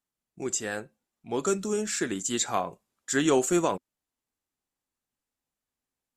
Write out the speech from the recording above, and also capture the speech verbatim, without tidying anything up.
目前，摩根敦市里机场只有飞往